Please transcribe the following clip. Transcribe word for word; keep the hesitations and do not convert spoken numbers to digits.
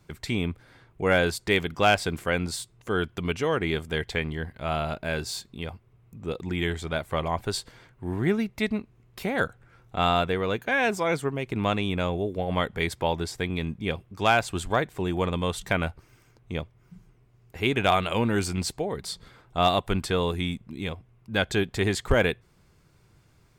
team, whereas David Glass and friends for the majority of their tenure uh, as you know the leaders of that front office really didn't care. Uh, they were like, eh, as long as we're making money, you know, we'll Walmart baseball this thing. And, you know, Glass was rightfully one of the most kind of, you know, hated on owners in sports uh, up until he, you know, now to, to his credit,